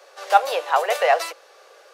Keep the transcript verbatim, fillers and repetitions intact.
咁然後咧就有時